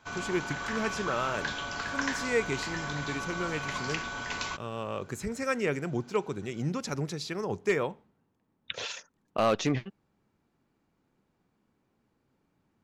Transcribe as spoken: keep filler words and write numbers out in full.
소식을 듣긴 하지만 현지에 계시는 분들이 설명해 주시는 어, 그 생생한 이야기는 못 들었거든요. 인도 자동차 시장은 어때요? 아, 지금